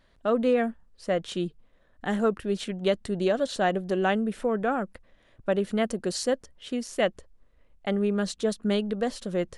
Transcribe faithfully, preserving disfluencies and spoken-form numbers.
"Oh dear," said she, "I hoped we should get to the other side of the line before dark, but if Netteke's said, she's said, and we must just make the best of it."